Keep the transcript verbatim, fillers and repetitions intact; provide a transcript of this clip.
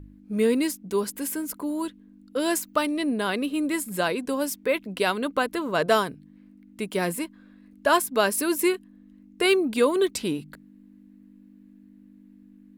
میٲنس دوست سٕنز کور ٲس پننہ نانہِ ہنٛدس زایہ دۄہس پیٹھ گیونہٕ پتہٕ ودان تکیاز تس باسیٛوو ز تٔمۍ گیوٚو نہٕ ٹھیک۔